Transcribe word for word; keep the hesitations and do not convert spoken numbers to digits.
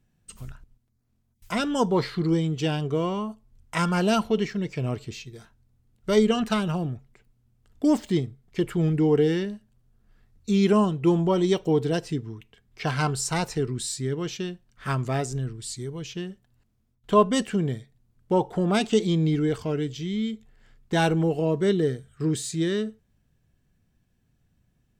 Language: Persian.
کنن. اما با شروع این جنگا عملا خودشونو کنار کشیدن و ایران تنها موند. گفتیم که تو اون دوره ایران دنبال یه قدرتی بود که هم سطح روسیه باشه، هم وزن روسیه باشه، تا بتونه با کمک این نیروی خارجی در مقابل روسیه